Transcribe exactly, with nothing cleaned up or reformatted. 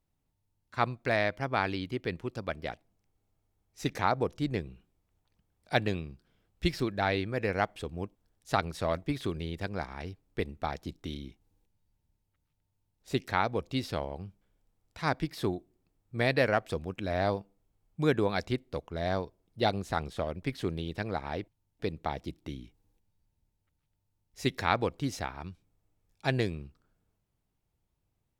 คำแปลพระบาลีที่เป็นพุทธบัญญัติสิกขาบทที่หนึ่งอันหนึ่งภิกษุใดไม่ได้รับสมมุติสั่งสอนภิกษุณีทั้งหลายเป็นปาจิตตีสิกขาบทที่สองถ้าภิกษุแม้ได้รับสมมุติแล้วเมื่อดวงอาทิตย์ตกแล้วยังสั่งสอนภิกษุณีทั้งหลายเป็นปาจิตตีสิกขาบทที่สามอันหนึ่ง